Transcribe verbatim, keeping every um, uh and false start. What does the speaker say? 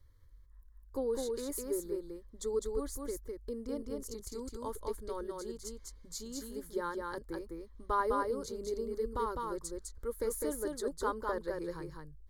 ਕੋਸ਼ ਇਸ ਵੇਲੇ ਜੋਧਪੁਰ ਸਥਿਤ ਇੰਡੀਅਨ ਇੰਸਟੀਚਿਊਟ ਆਫ ਟੈਕਨੋਲੋਜੀ 'ਚ ਜੀਵ ਵਿਗਿਆਨ ਅਤੇ ਬਾਇਓ ਇੰਜੀਨੀਅਰਿੰਗ ਵਿਭਾਗ ਵਿੱਚ ਪ੍ਰੋਫੈਸਰ ਵਜੋਂ ਕੰਮ ਕਰ ਰਹੇ ਹਨ।